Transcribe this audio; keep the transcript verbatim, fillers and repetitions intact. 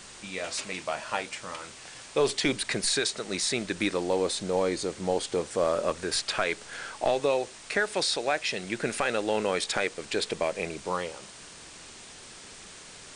E S made by Hytron. Those tubes consistently seem to be the lowest noise of most of, uh, of this type. Although, careful selection, you can find a low noise type of just about any brand.